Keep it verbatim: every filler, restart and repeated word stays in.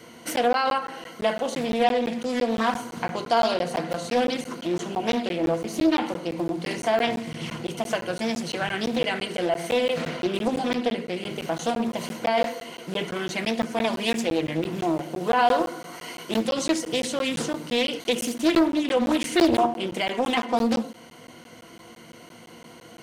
observaba la posibilidad de un estudio más acotado de las actuaciones en su momento y en la oficina, porque como ustedes saben, estas actuaciones se llevaron íntegramente a la sede, en ningún momento el expediente pasó a vista fiscal y el pronunciamiento fue en audiencia y en el mismo juzgado. Entonces eso hizo que existiera un hilo muy fino entre algunas conductas